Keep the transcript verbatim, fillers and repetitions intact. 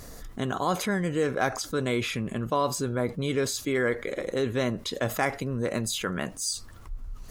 An alternative explanation involves a magnetospheric event affecting the instruments.